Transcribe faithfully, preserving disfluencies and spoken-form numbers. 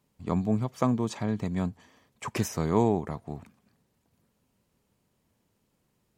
연봉 협상도 잘 되면 좋겠어요 라고.